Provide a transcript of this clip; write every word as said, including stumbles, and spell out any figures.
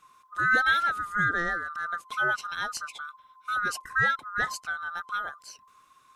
Do I have a free will and I must tell what an ancestor? He was quite Western on appearance.